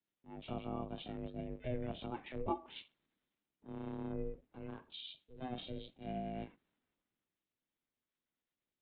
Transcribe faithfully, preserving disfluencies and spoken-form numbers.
And so it's all the same as the Imperial Selection box. Um, and that's versus a